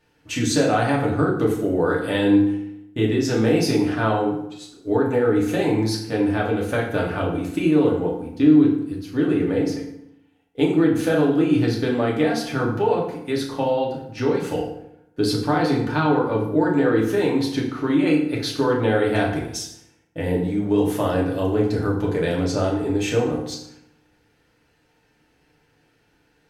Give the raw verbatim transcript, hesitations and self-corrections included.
you said I haven't heard before, and it is amazing how just ordinary things can have an effect on how we feel and what we do. It's really amazing. Ingrid Fettel-Lee has been my guest. Her book is called Joyful: The Surprising Power of Ordinary Things to Create Extraordinary Happiness. And you will find a link to her book at Amazon in the show notes.